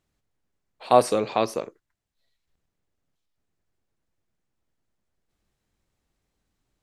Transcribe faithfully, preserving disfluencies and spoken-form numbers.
حصل حصل.